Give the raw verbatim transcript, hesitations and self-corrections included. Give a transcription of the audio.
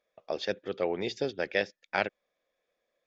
Els set protagonistes d'aquest arc.